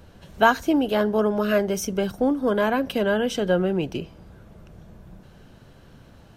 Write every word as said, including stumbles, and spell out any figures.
وقتی میگن برو مهندسی بخون، هنرم کنارش ادامه میدی.